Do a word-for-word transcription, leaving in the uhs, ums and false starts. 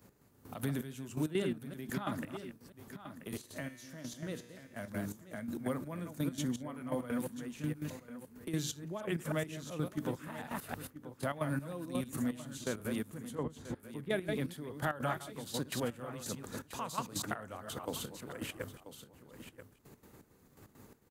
of individuals within the economy. It's, and it's transmitted. And, and one, one of the things you want to know about information is what information other people have. So I want to know the information set of the So we're getting into a paradoxical situation, or at least a possibly paradoxical situation.